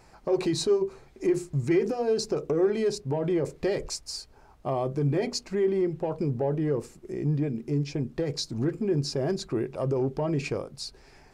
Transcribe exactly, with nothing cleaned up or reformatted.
Okay, so if Veda is the earliest body of texts, uh, the next really important body of Indian ancient texts written in Sanskrit are the Upanishads.